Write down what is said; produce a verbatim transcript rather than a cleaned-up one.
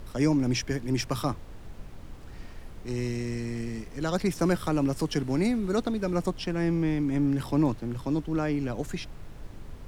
היום למשפחה, אלא רק להסתמך על המלצות של בונים, ולא תמיד המלצות שלהם הן נכונות, הן נכונות אולי לאופי